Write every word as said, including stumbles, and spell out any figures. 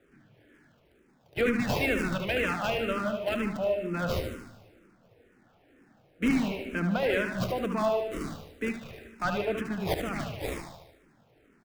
You can see it as a mayor. I learned one important lesson. Being a mayor is not about big ideological discussions.